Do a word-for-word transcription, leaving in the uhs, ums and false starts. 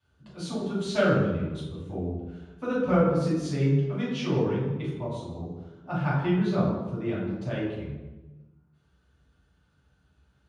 A sort of ceremony was performed for the purpose, it seemed, of ensuring, if possible, a happy result for the undertaking.